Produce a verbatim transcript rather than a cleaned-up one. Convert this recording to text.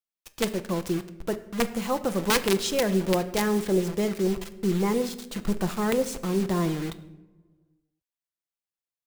difficulty, but with the help of a broken chair he brought down from his bedroom, he managed to put the harness on Diamond.